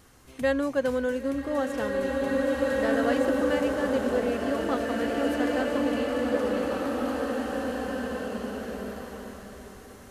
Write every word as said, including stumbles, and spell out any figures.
ګرانو قدمونو لیدونکو السلام علیکم. دا د وایس اف امریکا د ډیو ریډیو ماښامنۍ او سردار